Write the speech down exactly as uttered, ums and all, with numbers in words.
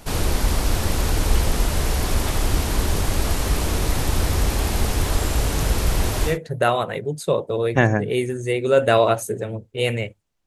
Net দেওয়া নাই বুঝছো তো, এই হ্যাঁ হ্যাঁ। এই যে যেগুলা দেওয়া আছে যেমন এন এ,